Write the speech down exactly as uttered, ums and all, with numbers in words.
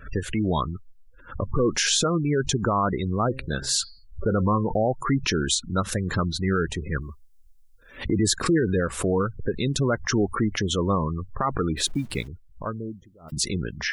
fifty-one, approach so near to God in likeness that among all creatures nothing comes nearer to him. It is clear, therefore, that intellectual creatures alone, properly speaking, are made to God's image.